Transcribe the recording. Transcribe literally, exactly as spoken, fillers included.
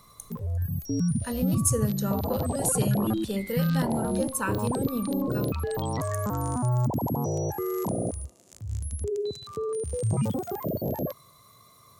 All'inizio del gioco, due semi, pietre, vengono piazzati in ogni buca.